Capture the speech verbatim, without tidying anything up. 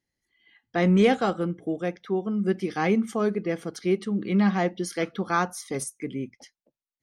Bei mehreren Prorektoren wird die Reihenfolge der Vertretung innerhalb des Rektorats festgelegt.